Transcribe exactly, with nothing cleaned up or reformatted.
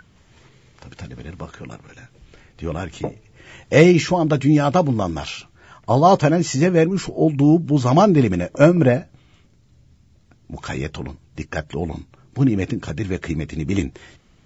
Tabii talebeleri bakıyorlar böyle. Diyorlar ki, ey şu anda dünyada bulunanlar, Allah-u Teala'nın size vermiş olduğu bu zaman dilimine, ömre mukayyet olun, dikkatli olun. Bu nimetin kadir ve kıymetini bilin.